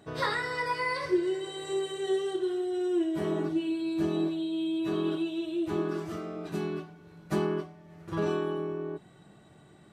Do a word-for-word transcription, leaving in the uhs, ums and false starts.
花吹雪